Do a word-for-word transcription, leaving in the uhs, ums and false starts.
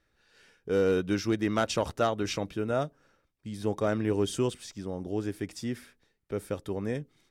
euh, de jouer des matchs en retard de championnat. Ils ont quand même les ressources puisqu'ils ont un gros effectif, ils peuvent faire tourner.